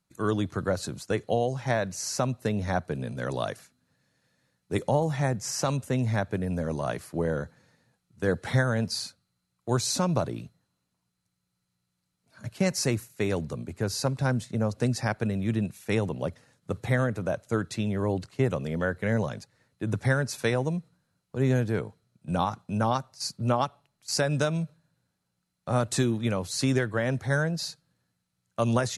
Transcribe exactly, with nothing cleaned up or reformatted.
early progressives, they all had something happen in their life. They all had something happen in their life where their parents or somebody, I can't say failed them, because sometimes, you know, things happen and you didn't fail them. Like the parent of that thirteen-year-old kid on the American Airlines. Did the parents fail them? What are you going to do? Not, not, not send them uh, to, you know, see their grandparents unless